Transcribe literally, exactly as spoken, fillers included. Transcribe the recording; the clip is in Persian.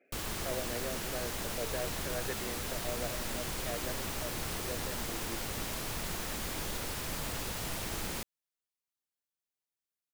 توانایی آنها در استفاده از خرد بی‌انتها و اعمال کردن مسئولیت امروزی